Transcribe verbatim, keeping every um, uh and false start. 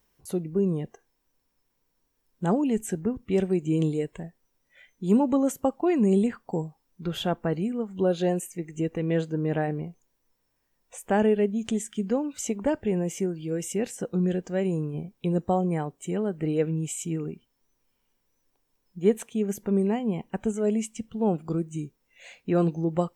Судьбы нет. На улице был первый день лета. Ему было спокойно и легко. Душа парила в блаженстве где-то между мирами. Старый родительский дом всегда приносил в его сердце умиротворение и наполнял тело древней силой. Детские воспоминания отозвались теплом в груди, и он глубоко